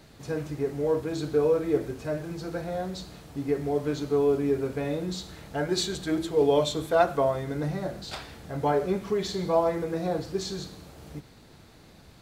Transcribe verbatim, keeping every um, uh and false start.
You tend to get more visibility of the tendons of the hands, you get more visibility of the veins, and this is due to a loss of fat volume in the hands. And by increasing volume in the hands, this is